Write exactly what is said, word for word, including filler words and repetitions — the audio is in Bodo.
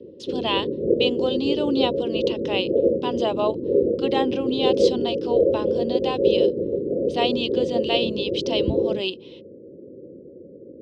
फोरा बेंगलनि रौनियाफोरनि थाखाय पान्जाबाव गोदान रौनिया थिसननायखौ बांहोनो दाबियो, जायनि गोजोनलायैनि फिथाइ महरै